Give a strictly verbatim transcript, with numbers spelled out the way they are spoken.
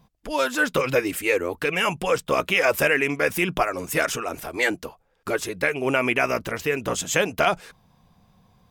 Pues estos de Difiero, que me han puesto aquí a hacer el imbécil para anunciar su lanzamiento. Que si tengo una mirada trescientos sesenta...